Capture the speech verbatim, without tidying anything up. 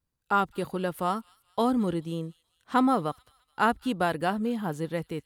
آپ کے خلفاء اور مریدین ہمہ وقت آپ کی بارگاہ میں حاضر رہتے ۔